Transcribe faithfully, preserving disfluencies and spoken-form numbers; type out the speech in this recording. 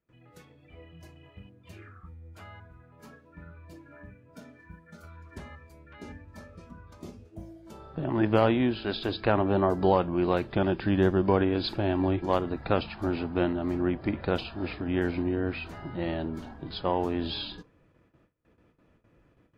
Family values, it's just kind of in our blood. We like kind of treat everybody as family. A lot of the customers have been, I mean, repeat customers for years and years, and it's always